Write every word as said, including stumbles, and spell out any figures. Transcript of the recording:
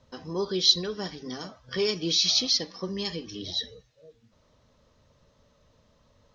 Maurice Novarina réalise ici sa première église.